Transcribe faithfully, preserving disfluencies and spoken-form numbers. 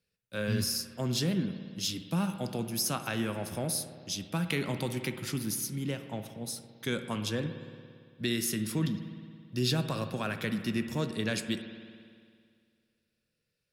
Euh, Mm. Angel, j'ai pas entendu ça ailleurs en France. J'ai pas quel- entendu quelque chose de similaire en France que Angel. Mais c'est une folie. Déjà par rapport à la qualité des prods, et là je vais